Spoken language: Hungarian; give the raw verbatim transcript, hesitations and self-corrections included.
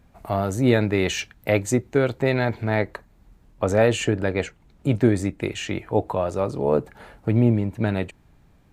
Az I N D-s exit történetnek az elsődleges időzítési oka az az volt, hogy mi, mint menedzser